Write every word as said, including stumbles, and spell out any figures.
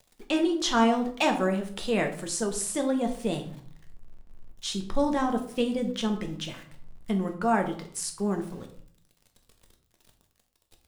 any child ever have cared for so silly a thing?" She pulled out a faded jumping jack and regarded it scornfully.